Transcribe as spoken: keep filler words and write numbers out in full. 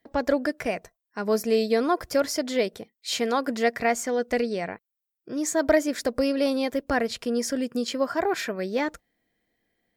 подруга Кэт, а возле ее ног терся Джеки, щенок Джек Рассела Терьера. Не сообразив, что появление этой парочки не сулит ничего хорошего, я...